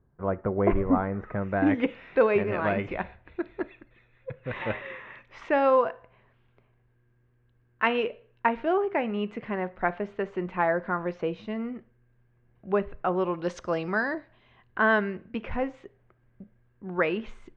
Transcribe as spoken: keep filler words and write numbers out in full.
like the wavy lines come back. The wavy lines, like... yeah. So, I I feel like I need to kind of preface this entire conversation with a little disclaimer, um, because race